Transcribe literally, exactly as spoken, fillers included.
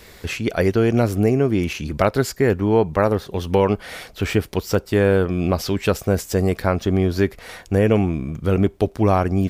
A je to jedna z nejnovějších. Bratrské duo Brothers Osborne, což je v podstatě na současné scéně country music nejenom velmi populární